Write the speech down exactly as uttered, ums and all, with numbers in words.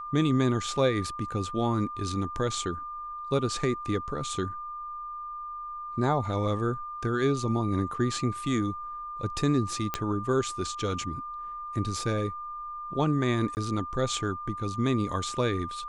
Many men are slaves because one is an oppressor. Let us hate the oppressor. Now, however, there is among an increasing few a tendency to reverse this judgment, and to say, one man is an oppressor because many are slaves.